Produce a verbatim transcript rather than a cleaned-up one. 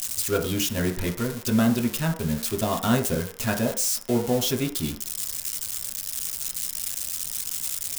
This revolutionary paper demanded a cabinet without either cadets or Bolsheviki.